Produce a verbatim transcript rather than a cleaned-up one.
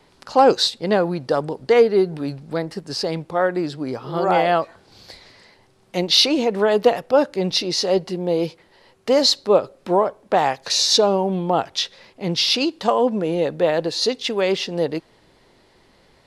close. You know, we double dated, we went to the same parties, we hung right. out. And she had read that book, and she said to me, this book brought back so much. And she told me about a situation that